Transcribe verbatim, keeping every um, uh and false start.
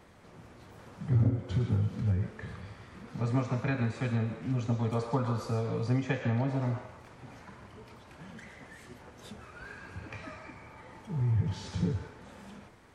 Возможно, преданным сегодня нужно будет воспользоваться замечательным озером.